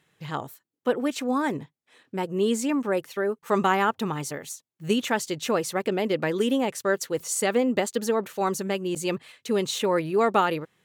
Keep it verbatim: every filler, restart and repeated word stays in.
health. But which one? Magnesium Breakthrough from Bioptimizers, the trusted choice recommended by leading experts with seven best-absorbed forms of magnesium to ensure your body